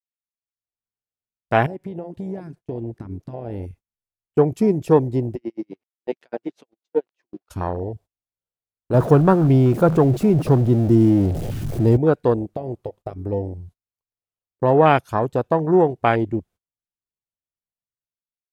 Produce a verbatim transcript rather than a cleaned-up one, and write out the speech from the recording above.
แต่ให้พี่น้องที่ยากจนต่ำต้อยจงชื่นชมยินดีในการที่ทรงเชิดชูเขาและคนมั่งมีก็จงชื่นชมยินดีในเมื่อตนต้องตกต่ำลงเพราะว่าเขาจะต้องล่วงไปดุจ